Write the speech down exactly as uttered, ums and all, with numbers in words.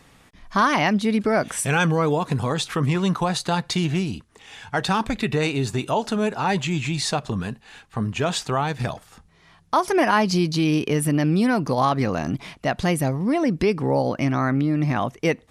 Hi, I'm Judy Brooks. And I'm Roy Walkenhorst from Healing Quest dot T V. Our topic today is the Ultimate I G G supplement from Just Thrive Health. Ultimate I G G is an immunoglobulin that plays a really big role in our immune health. It